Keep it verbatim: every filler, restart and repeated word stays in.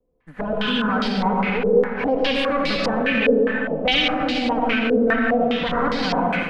ذاتی معلومات کو ہیکر سے بچانے میں بینک کی ناکامی کا بہت بڑا